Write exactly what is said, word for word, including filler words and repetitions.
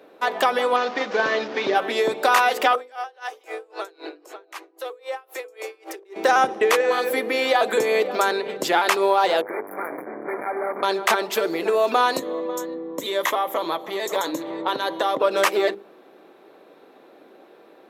Come me one big grind, be a big cause, cause we all are human. So we have to reach to the top there. Want to be a great man, Jah know I a great man. Man control me no man. Stay far from a pagan, and I talk about no hate.